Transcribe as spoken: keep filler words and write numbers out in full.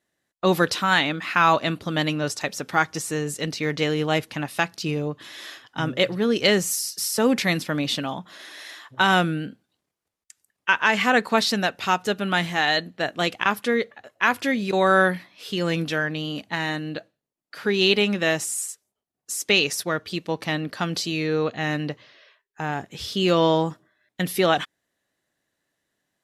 over time how implementing those types of practices into your daily life can affect you. Um, it really is so transformational. Um, I, I had a question that popped up in my head that, like, after after your healing journey and creating this space where people can come to you and uh, heal and feel at home,